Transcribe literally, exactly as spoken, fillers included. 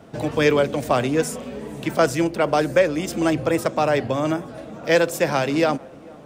O companheiro Wellington Farias, que fazia um trabalho belíssimo na imprensa paraibana, era de serraria.